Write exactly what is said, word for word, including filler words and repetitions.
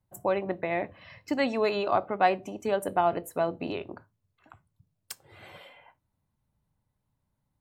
transporting the bear to the U A E or provide details about its well-being.